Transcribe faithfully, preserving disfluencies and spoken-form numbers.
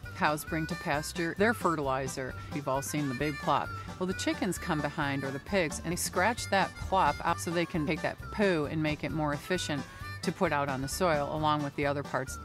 Cows bring to pasture their fertilizer. You've all seen the big plop. Well, the chickens come behind, or the pigs, and they scratch that plop out so they can take that poo and make it more efficient to put out on the soil along with the other parts.